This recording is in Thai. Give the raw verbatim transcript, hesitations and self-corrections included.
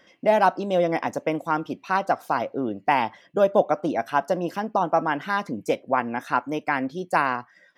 ได้รับอีเมลยังไงอาจจะเป็นความผิดพลาดจากฝ่ายอื่นแต่โดยปกติอะครับจะมีขั้นตอนประมาณ ห้าถึงเจ็ด วันนะครับในการที่จะ